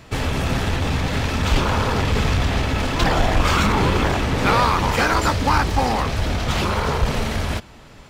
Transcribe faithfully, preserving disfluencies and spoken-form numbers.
Ah, get on the platform!